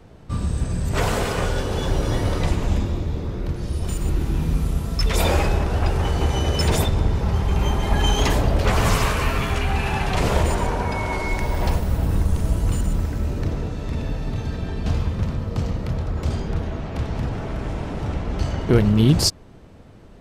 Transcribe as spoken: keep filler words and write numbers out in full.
Do I need